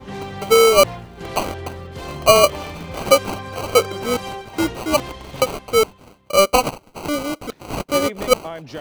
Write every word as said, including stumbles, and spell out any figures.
Good evening, I'm John.